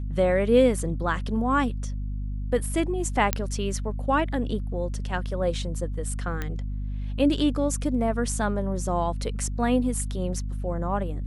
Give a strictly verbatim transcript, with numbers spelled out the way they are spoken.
There it is in black and white. But Sidney's faculties were quite unequal to calculations of this kind, and Eagles could never summon resolve to explain his schemes before an audience.